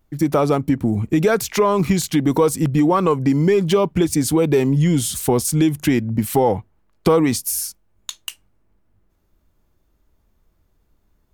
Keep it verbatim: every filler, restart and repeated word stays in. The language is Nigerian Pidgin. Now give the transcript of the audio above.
fifty thousand people. E get strong history because e be one of the major places where dem use for slave trade before. Tourists.